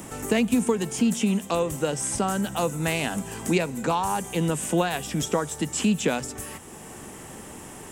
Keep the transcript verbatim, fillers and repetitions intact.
Thank you for the teaching of the Son of Man. We have God in the flesh who starts to teach us.